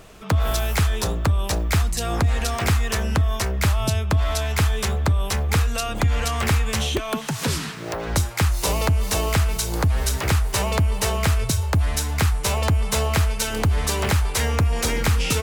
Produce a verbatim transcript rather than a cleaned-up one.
Bye, there you go. Don't tell me, don't need to know. Bye, bye, there you go. With love you don't even show. Bye, bye, bye, bye, bye, bye, there you go. You don't even show.